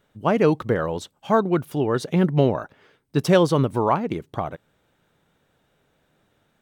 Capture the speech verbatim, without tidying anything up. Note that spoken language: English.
white oak barrels, hardwood floors, and more. Details on the variety of products